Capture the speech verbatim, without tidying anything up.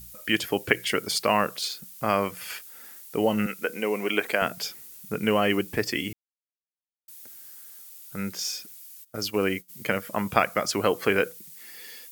beautiful picture at the start of the one that no one would look at, that no eye would pity. And as Willie kind of unpacked that so helpfully, that